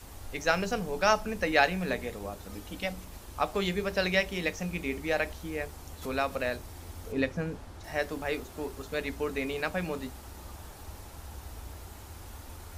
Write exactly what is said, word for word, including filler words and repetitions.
Examination होगा, अपनी तैयारी में लगे रहो आप सभी, ठीक है। आपको ये भी पता चल गया कि इलेक्शन की डेट भी आ रखी है सोलह अप्रैल, तो इलेक्शन है तो भाई उसको उसमें रिपोर्ट देनी है ना भाई मोदी